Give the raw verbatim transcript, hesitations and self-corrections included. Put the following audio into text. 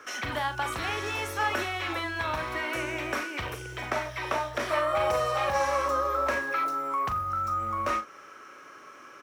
До последней своей минуты.